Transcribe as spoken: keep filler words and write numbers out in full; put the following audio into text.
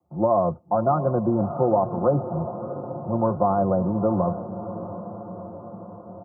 love are not going to be in full operation when we're violating the love